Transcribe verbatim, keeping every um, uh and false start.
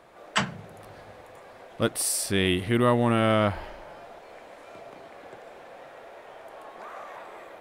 Let's see. Who do I want to...